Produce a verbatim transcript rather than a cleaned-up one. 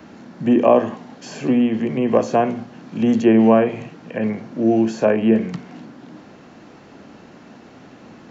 B R Sreenivasan, Lee J Y, and Wu Tsai Yen.